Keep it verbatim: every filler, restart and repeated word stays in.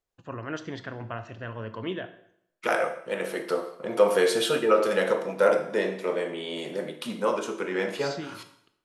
por lo menos tienes carbón para hacerte algo de comida. Claro, en efecto. Entonces, eso yo lo tendría que apuntar dentro de mi, de mi kit, ¿no? De supervivencia. Sí.